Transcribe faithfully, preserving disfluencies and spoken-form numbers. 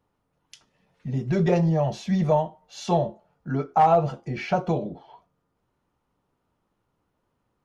Les deux gagnants suivants sont Le Havre et Châteauroux.